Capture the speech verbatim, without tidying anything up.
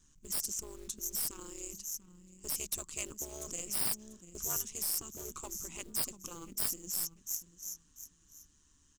Mister Thornton sighed as he took in all this with one of his sudden comprehensive glances.